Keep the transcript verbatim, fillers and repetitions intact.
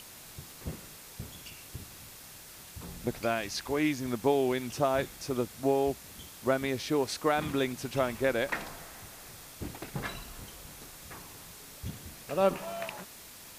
Look at that, he's squeezing the ball in tight to the wall. Remy Ashour scrambling to try and get it. Hello.